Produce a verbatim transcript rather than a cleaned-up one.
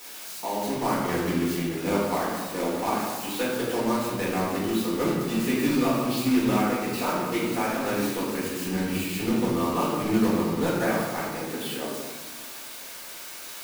Altın Parkı'ya birleşimli Leopard, Leopard, Giuseppe Tomasi de Lampedussa'nın bin sekiz yüz altmışlı yıllarda geçen ve İtalyan aristokrasisinin düşüşünü konu alan ünlü romanını Leopard'e taşıyor.